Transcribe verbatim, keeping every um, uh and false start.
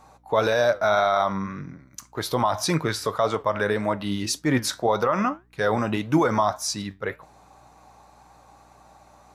qual è um, questo mazzo. In questo caso parleremo di Spirit Squadron, che è uno dei due mazzi pre